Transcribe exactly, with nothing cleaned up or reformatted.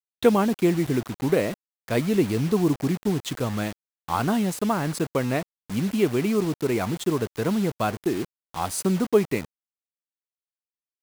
கஷ்டமான கேள்விகளுக்கு கூட கையில எந்த ஒரு குறிப்பும் வச்சுக்காம அனாயாசமா ஆன்சர் பண்ண இந்திய வெளியுறவுத்துறை அமைச்சரோட திறமைய பார்த்து அசந்து போயிட்டேன்.